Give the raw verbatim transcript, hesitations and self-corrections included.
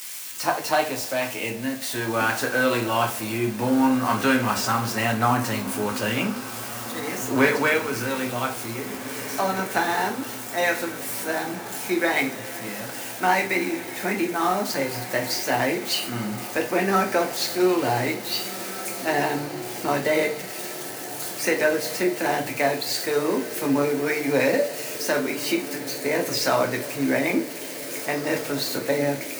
Take us back, Edna, to uh, to early life for you. Born, I'm doing my sums now, nineteen fourteen. Yes. Where, where was early life for you? On a farm out of um, Kerang. Yeah. Maybe twenty miles out at that stage. Mm. But when I got school age, um, my dad said I was too far to go to school from where we were, so we shifted to the other side of Kerang, and that was about